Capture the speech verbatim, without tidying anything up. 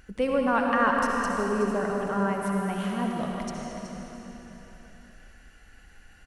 But they were not apt to believe their own eyes when they had looked.